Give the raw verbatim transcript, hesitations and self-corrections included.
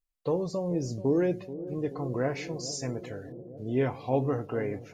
Towson is buried in the Congressional Cemetery, near Hoover Grave.